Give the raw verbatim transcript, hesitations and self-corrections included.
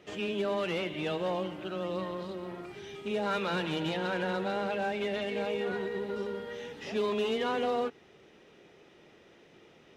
Signore Dio vostro, Yamaniniana Marayena Yu, Shumina Lord.